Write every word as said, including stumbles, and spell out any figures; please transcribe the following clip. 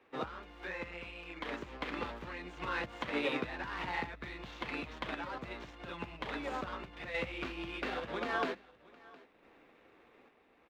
I'm famous, and my friends might say that I haven't changed, but I'll ditch them once I'm paid. When I'm